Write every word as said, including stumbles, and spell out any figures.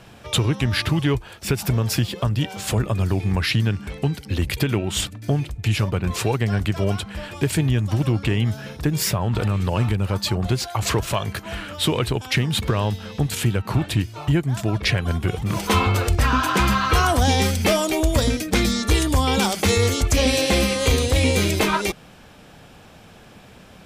Zurück im Studio setzte man sich an die vollanalogen Maschinen und legte los. Und wie schon bei den Vorgängern gewohnt, definieren Voodoo Game den Sound einer neuen Generation des Afrofunk, so als ob James Brown und Fela Kuti irgendwo jammen würden.